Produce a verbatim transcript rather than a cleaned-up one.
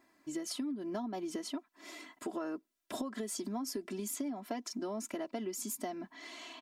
de normalisation pour euh, progressivement se glisser en fait dans ce qu'elle appelle le système.